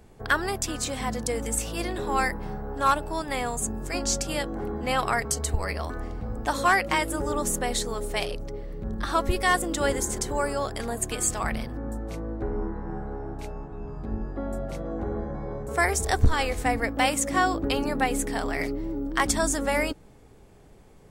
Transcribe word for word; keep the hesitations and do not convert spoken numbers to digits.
I'm going to teach you how to do this hidden heart, nautical nails, French tip, nail art tutorial. The heart adds a little special effect. I hope you guys enjoy this tutorial, and let's get started. First, apply your favorite base coat and your base color. I chose a very